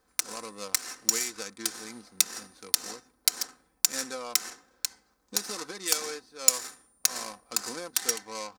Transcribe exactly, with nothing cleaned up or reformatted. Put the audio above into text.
a lot of the ways I do things and, and so forth. And uh, this little video is uh, uh, a glimpse of uh,